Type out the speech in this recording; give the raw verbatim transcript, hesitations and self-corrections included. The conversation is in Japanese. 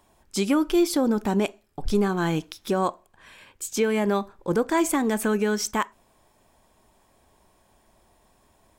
事業継承のため沖縄へ帰郷。父親の小戸海さんが創業した